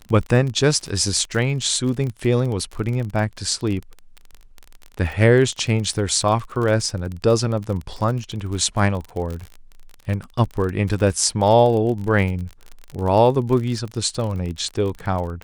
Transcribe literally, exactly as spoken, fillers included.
But then, just as a strange soothing feeling was putting him back to sleep, the hairs changed their soft caress, and a dozen of them plunged into his spinal cord, and upward into that small old brain where all the boogies of the Stone Age still cowered.